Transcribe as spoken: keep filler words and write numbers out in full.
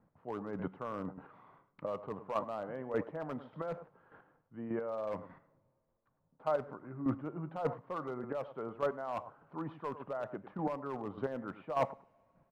before he made the turn uh, to the front nine. Anyway, Cameron Smith, the uh, tied for, who, who tied for third at Augusta, is right now three strokes back at two under with Xander Schauffele.